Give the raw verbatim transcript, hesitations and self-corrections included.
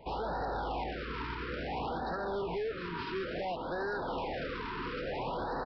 Turn a little bit and see it back there.